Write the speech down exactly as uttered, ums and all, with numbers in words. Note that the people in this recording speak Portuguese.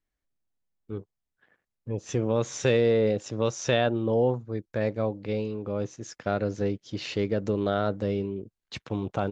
Hum. E se você, se você é novo e pega alguém igual esses caras aí que chega do nada e, tipo, não tá